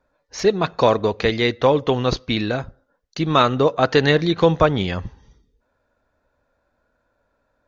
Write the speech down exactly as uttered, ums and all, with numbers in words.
Se m'accorgo che gli hai tolto una spilla, ti mando a tenergli compagnia.